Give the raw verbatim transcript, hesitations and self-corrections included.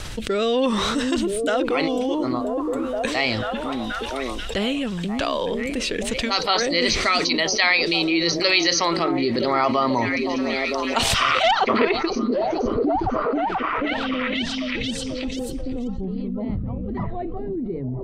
Bro, it's not cool. Damn. Damn, doll. This shirt's a two. That person, they're just crouching, they're staring at me and you. There's Louise, there's someone coming for you, but don't worry, I'll burn more.